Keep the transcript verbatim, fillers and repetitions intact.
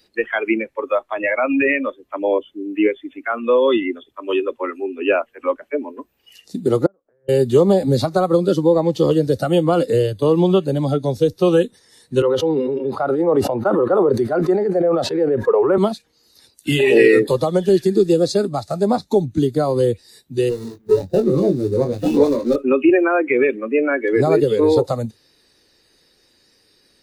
de jardines por toda España grande, nos estamos diversificando y nos estamos yendo por el mundo ya a hacer lo que hacemos, ¿no? Sí, pero claro, eh, yo me, me salta la pregunta, supongo que a muchos oyentes también, ¿vale? Eh, todo el mundo tenemos el concepto de, de lo que es un, un jardín horizontal, pero claro, vertical tiene que tener una serie de problemas y eh, totalmente distinto y debe ser bastante más complicado de, de, de hacerlo, ¿no? De llevarlo a cabo. Bueno, no, no tiene nada que ver, no tiene nada que ver. Nada de que hecho, ver, exactamente.